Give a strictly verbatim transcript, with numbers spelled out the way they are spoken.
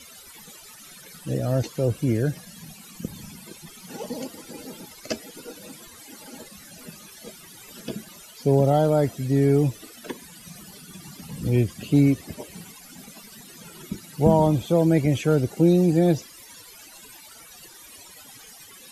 They are still here. So what I like to do is keep, well, I'm still making sure the queen's in this.